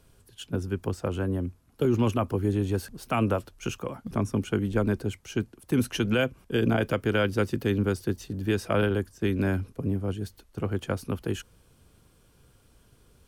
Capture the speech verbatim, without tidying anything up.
z wyposażeniem. To już można powiedzieć jest standard przy szkołach. Tam są przewidziane też przy, w tym skrzydle na etapie realizacji tej inwestycji dwie sale lekcyjne, ponieważ jest trochę ciasno w tej szkole.